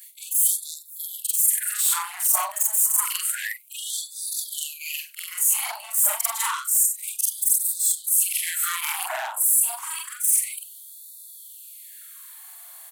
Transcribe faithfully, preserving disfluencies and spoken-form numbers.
Anywhere else, including